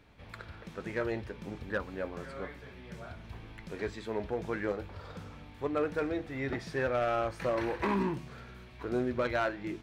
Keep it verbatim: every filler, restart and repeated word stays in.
praticamente andiamo andiamo let's go, perché si sono un po' un coglione. Fondamentalmente ieri sera stavamo prendendo i bagagli